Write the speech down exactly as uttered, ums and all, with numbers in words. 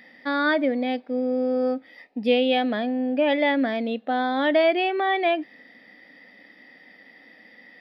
నాదునకు జయమంగళమని పాడరే మన